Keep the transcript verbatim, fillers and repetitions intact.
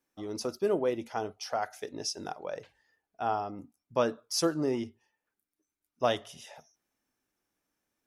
you. And so it's been a way to kind of track fitness in that way. Um, but certainly like